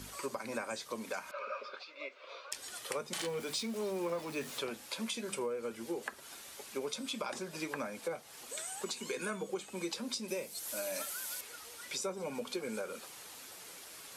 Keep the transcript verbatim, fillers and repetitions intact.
많이 나가실 겁니다. 솔직히 저 같은 경우에도 친구하고 이제 저 참치를 좋아해가지고 요거 참치 맛을 드리고 나니까 솔직히 맨날 먹고 싶은 게 참치인데 에, 비싸서 못 먹죠 맨날은.